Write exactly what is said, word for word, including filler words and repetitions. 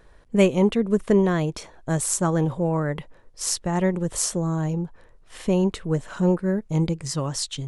They entered with the night, a sullen horde, spattered with slime, faint with hunger and exhaustion.